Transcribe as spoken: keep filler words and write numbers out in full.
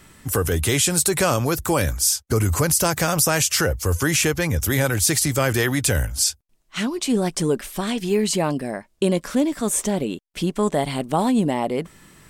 for vacations to come with Quince. Go to quince.com slash trip for free shipping and three sixty-five day returns. How would you like to look five years younger? In a clinical study, people that had volume added